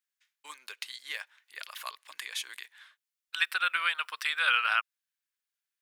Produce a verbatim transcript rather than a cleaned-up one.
Under tio i alla fall på en T tjugo. Lite där du var inne på tidigare det här.